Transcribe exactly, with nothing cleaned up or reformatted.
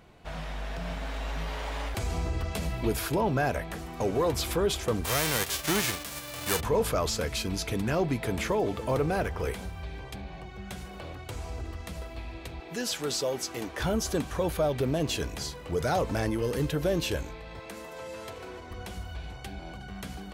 With Flowmatic, a world's first from Griner extrusion, your profile sections can now be controlled automatically. This results in constant profile dimensions without manual intervention.